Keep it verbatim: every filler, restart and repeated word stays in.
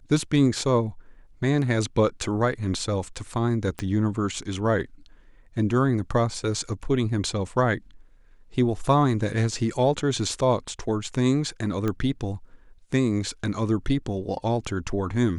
This being so, man has but to right himself to find that the universe is right, and during the process of putting himself right, he will find that as he alters his thoughts towards things and other people, things and other people will alter toward him.